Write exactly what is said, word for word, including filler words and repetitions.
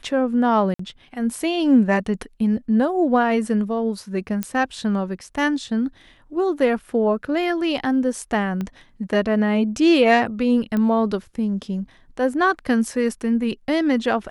structure of knowledge, and seeing that it in no wise involves the conception of extension, will therefore clearly understand that an idea, being a mode of thinking, does not consist in the image of